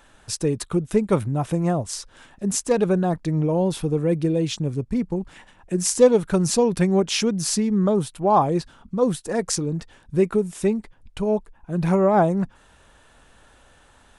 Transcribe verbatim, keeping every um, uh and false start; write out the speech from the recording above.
States could think of nothing else. Instead of enacting laws for the regulation of the people, instead of consulting what should seem most wise, most excellent, they could think, talk, and harangue